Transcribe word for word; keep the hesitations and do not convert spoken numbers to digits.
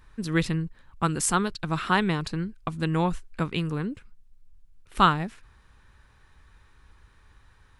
written on the summit of a high mountain of the north of England. five.